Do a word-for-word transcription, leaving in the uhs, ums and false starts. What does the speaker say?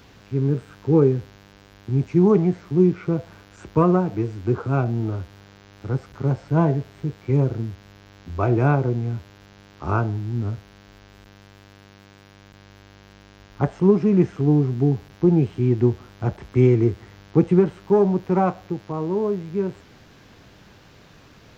И мирское, ничего не слыша, спала бездыханно раскрасавица Кернь, болярыня Анна. Отслужили службу, панихиду отпели, по Тверскому тракту Полозья